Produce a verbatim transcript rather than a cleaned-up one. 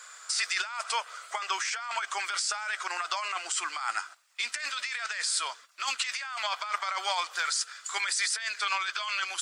di lato quando usciamo e conversare con una donna musulmana. Intendo dire adesso, non chiediamo a Barbara Walters come si sentono le donne musulmane